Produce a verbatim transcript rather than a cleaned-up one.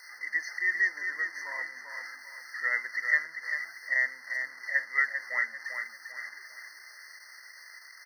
It is clearly visible from Gravitican and Edward Point.